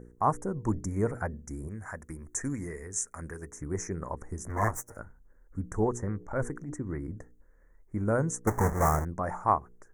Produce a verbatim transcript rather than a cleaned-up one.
After Budīr ad-Din had been two years under the tuition of his master, who taught him perfectly to read, he learns the Quran by heart